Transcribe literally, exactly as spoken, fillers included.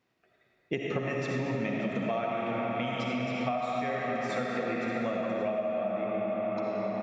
It permits movement of the body, maintains posture, and circulates blood throughout the body.